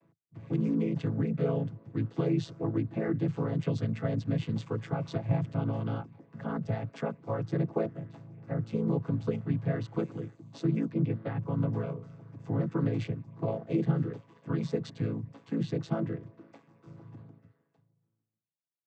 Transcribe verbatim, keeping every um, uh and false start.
When you need to rebuild, replace, or repair differentials and transmissions for trucks a half ton on up, contact Truck Parts and Equipment. Our team will complete repairs quickly, so you can get back on the road. For information, call eight hundred, three six two, two six zero zero.